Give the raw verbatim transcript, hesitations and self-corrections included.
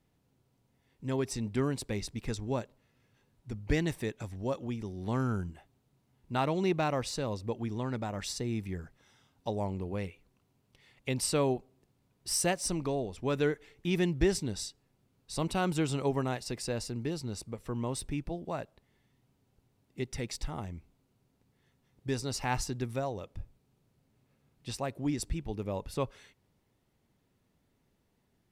No, it's endurance-based because what? The benefit of what we learn, not only about ourselves, but we learn about our Savior along the way. And so set some goals, whether even business. Sometimes there's an overnight success in business, but for most people, what? It takes time. Business has to develop, just like we as people develop. So